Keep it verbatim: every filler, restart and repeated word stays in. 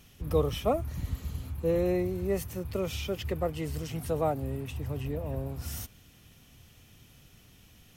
gorsza. Jest troszeczkę bardziej zróżnicowany, jeśli chodzi o